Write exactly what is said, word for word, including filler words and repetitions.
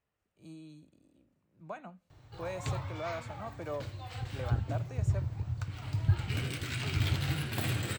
Y bueno, puede ser que lo hagas o no, pero levantarte y hacer